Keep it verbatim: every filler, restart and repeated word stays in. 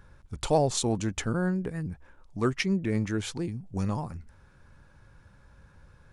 The tall soldier turned and, lurching dangerously, went on.